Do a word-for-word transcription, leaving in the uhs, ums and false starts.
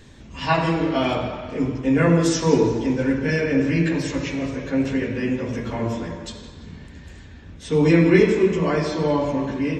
Having uh, an enormous role in the repair and reconstruction of the country at the end of the conflict. So we are grateful to I S O A for creating